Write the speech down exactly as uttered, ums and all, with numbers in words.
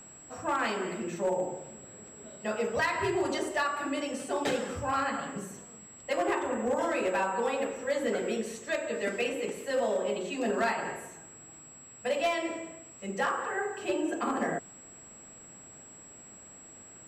crime control. Now, if black people would just stop committing so many crimes, they wouldn't have to worry about going to prison and being stripped of their basic civil and human rights. But again, in Doctor King's honor,